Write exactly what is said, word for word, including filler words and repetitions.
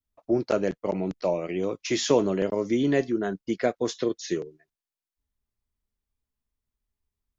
punta del promontorio ci sono le rovine di un'antica costruzione.